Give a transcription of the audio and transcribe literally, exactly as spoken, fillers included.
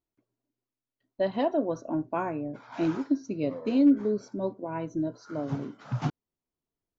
The heather was on fire, and you can see a thin blue smoke rising up slowly.